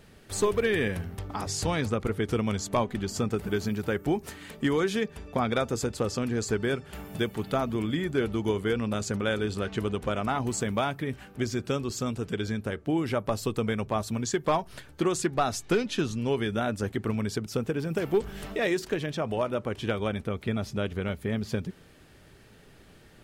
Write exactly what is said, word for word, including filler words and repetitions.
sobre ações da Prefeitura Municipal aqui de Santa Terezinha de Itaipu, e hoje com a grata satisfação de receber o deputado líder do governo na Assembleia Legislativa do Paraná, Hussein Bakri, visitando Santa Terezinha de Itaipu, já passou também no Paço Municipal, trouxe bastantes novidades aqui para o município de Santa Terezinha de Itaipu, e é isso que a gente aborda a partir de agora então aqui na Cidade Verão F M cento e